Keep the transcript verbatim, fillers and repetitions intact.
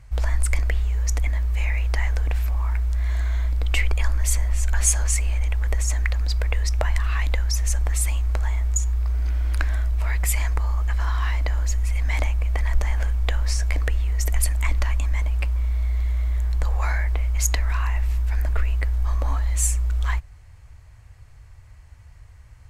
Plants can be used in a very dilute form to treat illnesses associated with the symptoms produced by high doses of the same plants. For example, if a high dose is emetic, then a dilute dose can be used as an antiemetic. The word is derived from the Greek homois, like.